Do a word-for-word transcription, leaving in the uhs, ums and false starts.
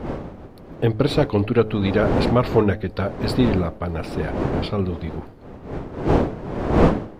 Enpresak konturatu dira smartphoneak eta ez direla panazea, azaldu digu.